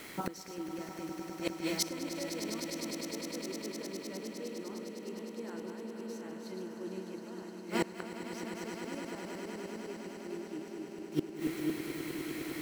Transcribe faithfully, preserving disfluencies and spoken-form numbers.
सार्वजनिक होने के बाद